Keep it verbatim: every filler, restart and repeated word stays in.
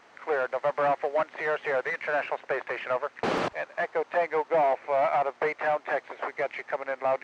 Clear, November Alpha one Sierra Sierra, the International Space Station, over. And Echo Tango Golf uh, out of Baytown, Texas. We got you coming in loud.